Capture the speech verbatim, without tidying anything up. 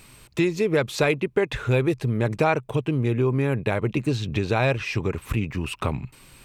تِہنٛزِ web سایٹہٕ پٮ۪ٹھ ہٲوتھ مٮ۪قدار کھۄتہٕ مِلٮ۪و مےٚ diabetics desire sugar free juice کم